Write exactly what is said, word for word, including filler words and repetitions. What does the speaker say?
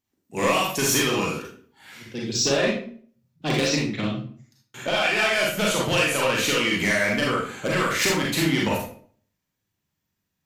We're off to see the world. Anything to say? I guess you can come. Uh, yeah, I got a special place I want to show you, Gary. I never, I never showed it to you before.